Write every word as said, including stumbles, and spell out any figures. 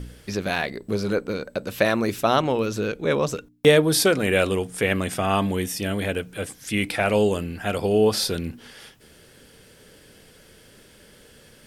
is a vag? Was it at the at the family farm, or was it, where was it? Yeah, it was certainly at our little family farm with, you know, we had a, a few cattle and had a horse and...